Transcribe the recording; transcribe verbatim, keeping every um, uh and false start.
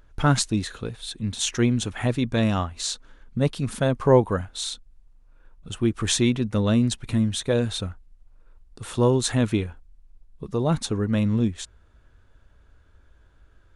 past these cliffs into streams of heavy bay ice, making fair progress. As we proceeded, the lanes became scarcer, the floes heavier, but the latter remained loose.